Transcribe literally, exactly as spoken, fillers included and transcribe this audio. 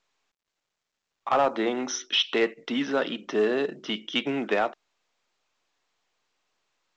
Allerdings steht dieser Idee die gegenwärtige